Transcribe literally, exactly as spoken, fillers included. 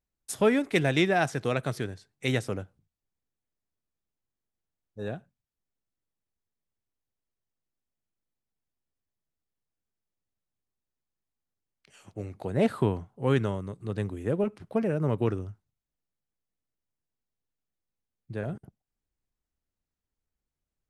Soyeon, que la Lila hace todas las canciones, ella sola. ¿Ya? ¿Un conejo? Hoy no, no, no tengo idea. ¿Cuál, cuál era? No me acuerdo. ¿Ya?